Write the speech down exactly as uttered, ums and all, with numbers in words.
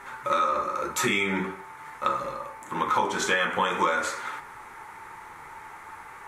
uh, a team uh, from a coaching standpoint who has